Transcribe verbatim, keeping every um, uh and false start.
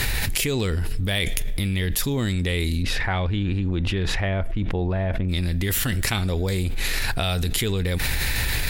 Killer back in their touring days, how he, he would just have people laughing in a different kind of way. Uh, the Killer that